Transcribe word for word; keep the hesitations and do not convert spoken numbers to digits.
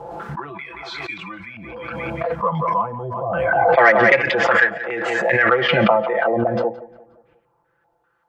Brilliance is revealed from Primal Fire. Alright, to get the gist of it, it's a narration about the elemental